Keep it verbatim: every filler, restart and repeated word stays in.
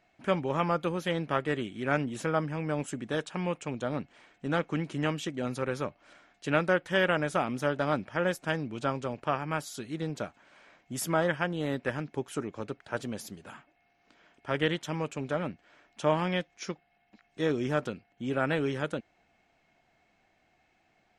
한편 모하마드 후세인 바게리 이란 이슬람 혁명 수비대 참모총장은 이날 군 기념식 연설에서 지난달 테헤란에서 암살당한 팔레스타인 무장정파 하마스 일 인자 이스마일 하니에에 대한 복수를 거듭 다짐했습니다. 바게리 참모총장은 저항의 축에 의하든 이란에 의하든